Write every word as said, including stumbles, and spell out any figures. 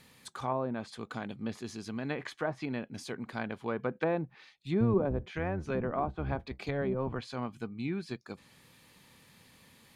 calling us to a kind of mysticism and expressing it in a certain kind of way. But then you, as a translator, also have to carry over some of the music of